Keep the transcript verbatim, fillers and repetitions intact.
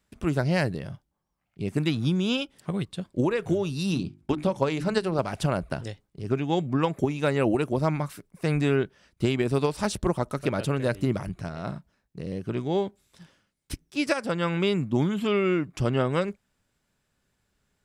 십 퍼센트 이상 해야 돼요. 예, 근데 이미 하고 있죠. 올해 고이부터 거의 선제적으로 다 맞춰놨다. 네. 예, 그리고 물론 고이가 아니라 올해 고삼 학생들 대입에서도 사십 퍼센트 가깝게 맞춰놓은 대학들이 많다. 네, 그리고 특기자 전형 및 논술 전형은